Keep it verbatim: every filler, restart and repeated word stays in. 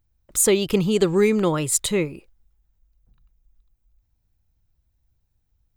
so you can hear the room noise too.